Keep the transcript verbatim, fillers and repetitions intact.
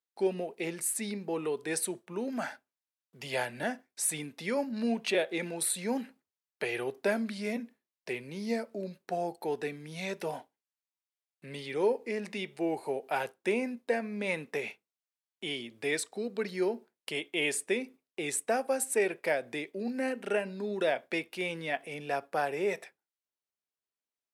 como el símbolo de su pluma. Diana sintió mucha emoción, pero también tenía un poco de miedo. Miró el dibujo atentamente y descubrió que éste estaba cerca de una ranura pequeña en la pared.